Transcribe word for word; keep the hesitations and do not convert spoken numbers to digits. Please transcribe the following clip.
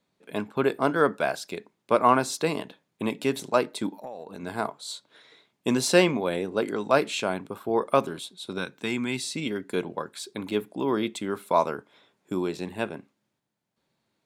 and put it under a basket, but on a stand, and it gives light to all in the house. In the same way, let your light shine before others, so that they may see your good works and give glory to your Father who is in heaven.